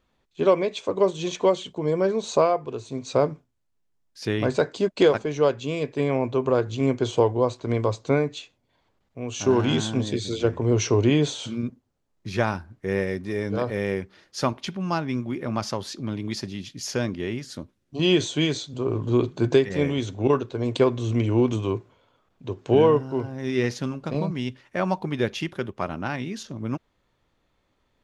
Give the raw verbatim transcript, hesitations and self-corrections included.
Geralmente eu gosto- a gente gosta de comer, mas no sábado, assim, sabe? Sei. Mas aqui o que? A A- feijoadinha, tem uma dobradinha, o pessoal gosta também bastante. Um chouriço, Ah, não é sei se você já verdade. comeu chouriço. Hum, Já. É, de- Já. é, são tipo uma, lingui, é uma, salsi, uma linguiça de de sangue, é isso? Isso, isso. Do, do, daí tem o É. Luiz Gordo também, que é o dos miúdos do, do porco. Ah, e esse eu nunca Tem. comi. É uma comida típica do Paraná, é isso? Eu não...